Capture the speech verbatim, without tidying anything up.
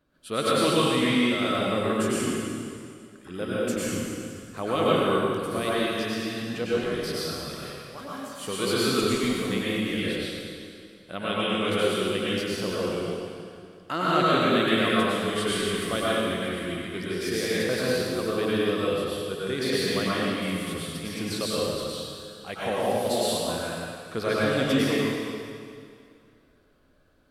So that's supposed to be uh, number two, eleven two. However, the fight is in Japanese. So this is the speaking from the Indians. And I'm going to do my best to make this hello. I'm not going to make any announcements so you can fight out because they say I tested elevated levels that they say might be from some tainted substances. I call false on that because I think they take